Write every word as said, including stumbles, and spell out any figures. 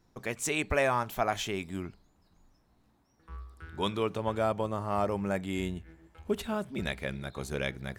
egy szép leányt feleségül. Gondolta magában a három legény, hogy hát minek ennek az öregnek